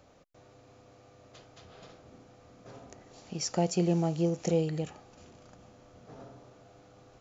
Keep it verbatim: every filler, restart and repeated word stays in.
искатели могил трейлер